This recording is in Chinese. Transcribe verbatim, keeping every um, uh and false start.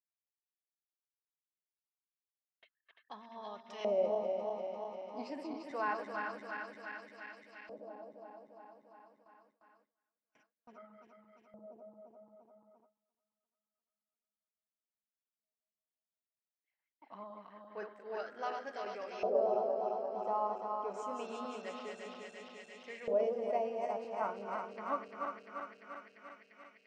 哦，对，你是怎么抓的吗？哦，我我拉马特岛有一个比较有心理阴影的事情，就是我也是在一个小池塘里面，然后